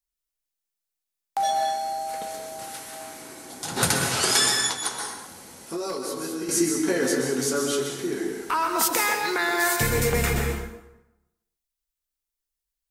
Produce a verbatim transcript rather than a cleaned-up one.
Hello, Smith P C Repairs. I'm here to service your computer. I'm a scat man.